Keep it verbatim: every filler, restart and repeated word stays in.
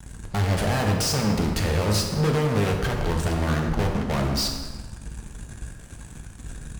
I have added some details, but only a couple of them are important ones.